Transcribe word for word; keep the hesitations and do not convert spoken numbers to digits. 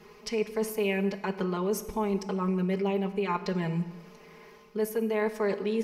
Rotate for sand at the lowest point along the midline of the abdomen. Listen there for at least